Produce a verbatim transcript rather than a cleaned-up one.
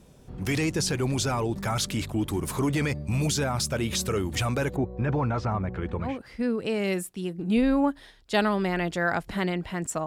Vydejte se do Muzea loutkářských kultur v Chrudimi, Muzea starých strojů v Žamberku nebo na zámek Litomyš. Who is the new general manager of Pen and Pencil?